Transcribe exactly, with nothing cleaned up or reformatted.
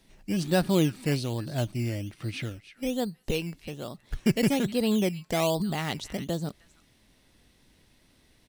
It's definitely fizzled at the end, for sure. There's a big fizzle. It's like getting the dull match that doesn't...